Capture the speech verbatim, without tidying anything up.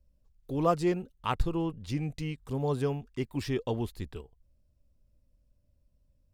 Collagen আঠারো জিনটি chromosome একুশে অবস্থিত।